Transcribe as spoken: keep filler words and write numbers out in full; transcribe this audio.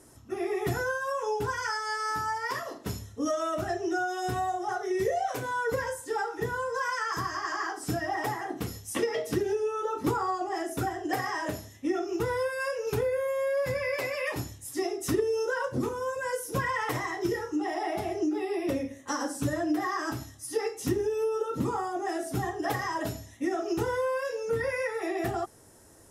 been a while, loving all of you the rest of your life. Said, stick to the promise that you made me. Stick to the promise man you made me. I said, now stick to the promise that you made me.